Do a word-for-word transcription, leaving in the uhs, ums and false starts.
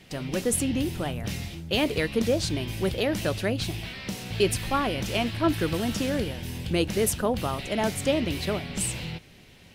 with a C D player, and air conditioning with air filtration. Its quiet and comfortable interior make this Cobalt an outstanding choice.